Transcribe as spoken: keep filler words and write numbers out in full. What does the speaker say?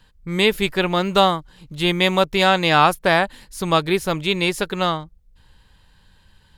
में फिकरमंद आं जे में मतेहानै आस्तै समग्गरी समझी नेईं सकनां।